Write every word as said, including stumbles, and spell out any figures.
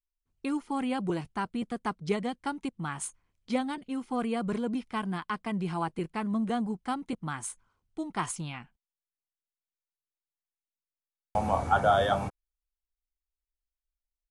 Euforia boleh tapi tetap jaga Kamtibmas. Jangan euforia berlebih karena akan dikhawatirkan mengganggu Kamtibmas, pungkasnya. Ada yang